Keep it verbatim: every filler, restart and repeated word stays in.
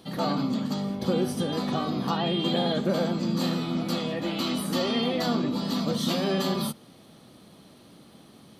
Komm, tröste, komm, heile, benimm mir die Seelen und schön.